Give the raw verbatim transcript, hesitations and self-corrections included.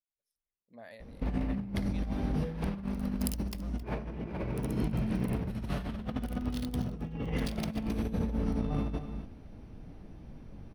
ما يعني